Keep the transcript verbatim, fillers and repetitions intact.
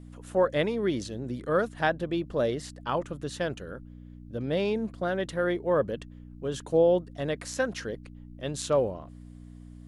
for any reason the Earth had to be placed out of the center, the main planetary orbit was called an eccentric, and so on.